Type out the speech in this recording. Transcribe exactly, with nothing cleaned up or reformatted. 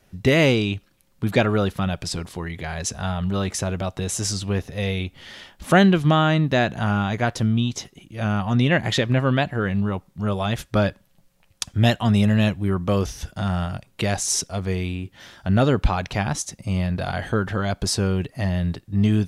Today, we've got a really fun episode for you guys. I'm really excited about this. This is with a friend of mine that uh, I got to meet uh, on the internet. Actually, I've never met her in real real life, but met on the internet. We were both uh, guests of a another podcast, and I heard her episode and knew